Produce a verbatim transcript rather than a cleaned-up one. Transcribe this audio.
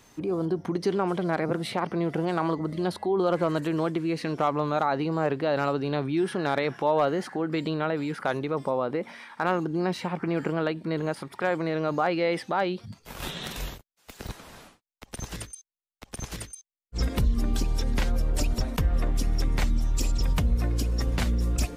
Video வந்து பிடிச்சிருந்தா மட்டும் நிறைய பேருக்கு ஷேர் பண்ணி விட்ருங்க. நம்மளுக்கு பார்த்திங்கன்னா ஸ்கூல் வரது வந்துட்டு நோட்டிஃபிகேஷன் ப்ராப்ளம் வேறு அதிகமாக இருக்குது. அதனால் பார்த்திங்கன்னா வியூஸும் நிறைய போகாது. ஸ்கூல் மீட்டிங்னால வியூஸ் கண்டிப்பாக போகாது. அதனால் பார்த்திங்கன்னா ஷேர் பண்ணி விட்ருங்க, லைக் பண்ணிடுங்க, சப்ஸ்கிரைப் பண்ணிடுங்க. பாய் கைஸ், பாய்.